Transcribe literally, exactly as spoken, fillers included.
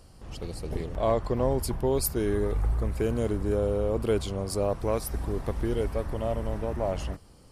Što do sad bilo? A ako na ulici postoji kontejner gdje je određeno za plastiku, papire i tako, naravno da odlažem.